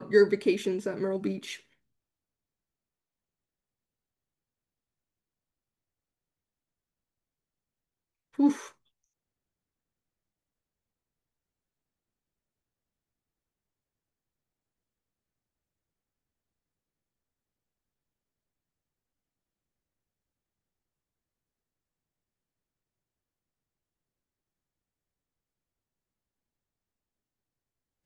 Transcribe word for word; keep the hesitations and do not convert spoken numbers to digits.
your vacations at Myrtle Beach. Oof.